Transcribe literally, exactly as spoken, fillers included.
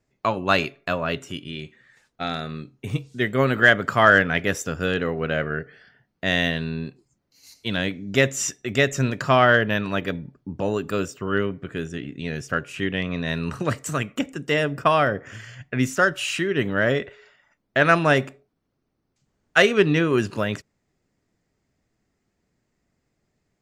Oh, light, L I T E. Um, they're going to grab a car and I guess the hood or whatever, and you know gets gets in the car and then like a bullet goes through because it, you know it starts shooting, and then Light's like, get the damn car, and he starts shooting, right? And I'm like, I even knew it was blank.